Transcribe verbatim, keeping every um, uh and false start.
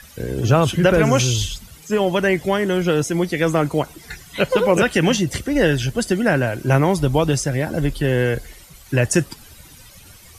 Euh, Genre plus D'après moi, je, on va dans les coins, là, je, c'est moi qui reste dans le coin. Ça pour dire que moi, j'ai trippé, je sais pas si t'as vu la, la, l'annonce de boîte de céréales avec euh, la petite